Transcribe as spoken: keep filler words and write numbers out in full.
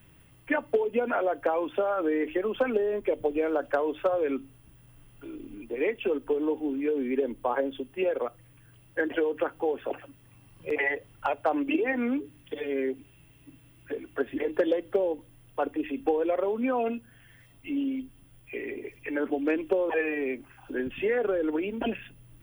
que apoyan a la causa de Jerusalén, que apoyan la causa del derecho del pueblo judío a vivir en paz en su tierra, entre otras cosas. Eh, a también eh, el presidente electo participó de la reunión y eh, en el momento de, del cierre del brindis